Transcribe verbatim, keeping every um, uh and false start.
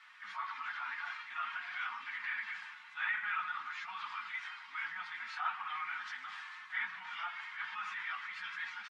ஷோஸை பற்றி உங்கள் ரிவ்யூஸ் நீங்கள் ஷேர் பண்ணணும்னு நினச்சிங்கன்னா ஃபேஸ்புக்கில் எஃப்எஸ்சிவி அஃபிஷியல் பேஜில்